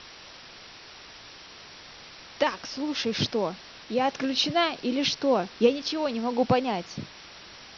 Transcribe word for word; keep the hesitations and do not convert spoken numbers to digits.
Так, слушай, что? Я отключена или что? Я ничего не могу понять.